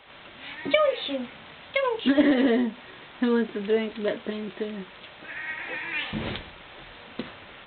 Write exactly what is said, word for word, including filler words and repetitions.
Don't you? Don't you? He wants to drink that thing too.